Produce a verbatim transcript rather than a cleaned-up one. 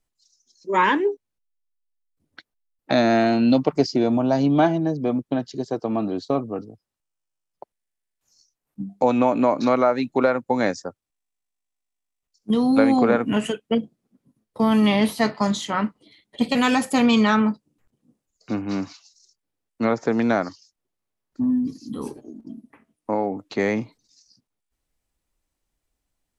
Run. Uh, no, porque si vemos las imágenes, vemos que una chica está tomando el sol, ¿verdad? ¿O no, no, no la vincularon con esa? No, la vincularon nosotros con esa, con Swam. Pero es que no las terminamos. Uh-huh. ¿No las terminaron? No. Ok.